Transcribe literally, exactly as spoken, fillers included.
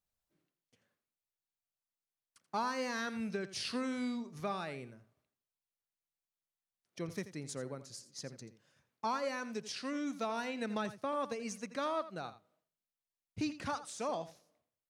I am the true vine. John fifteen, sorry, one to seventeen. I am the true vine, and my Father is the gardener. He cuts off